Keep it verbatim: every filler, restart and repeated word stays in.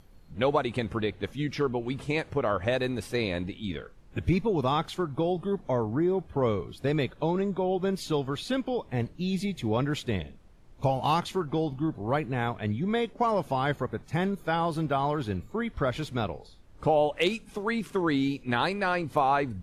Nobody can predict the future, but we can't put our head in the sand either. The people with Oxford Gold Group are real pros. They make owning gold and silver simple and easy to understand. Call Oxford Gold Group right now, and you may qualify for up to ten thousand dollars in free precious metals. Call eight three three, nine nine five